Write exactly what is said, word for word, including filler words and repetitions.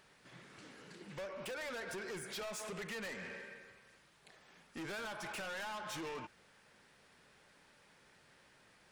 But getting elected is just the beginning. You then have to carry out your